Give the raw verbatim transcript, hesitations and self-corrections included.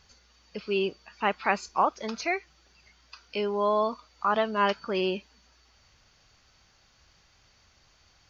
if we if I press Alt Enter, it will automatically